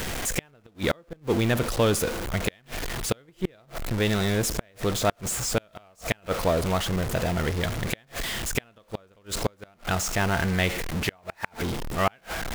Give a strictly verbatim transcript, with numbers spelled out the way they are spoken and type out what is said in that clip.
scanner that we opened, but we never closed it, okay? So over here, conveniently in this space, we'll just type in uh, scanner.close, and we'll actually move that down over here, okay? Scanner.close, it'll just close out our scanner and make Java happy, alright?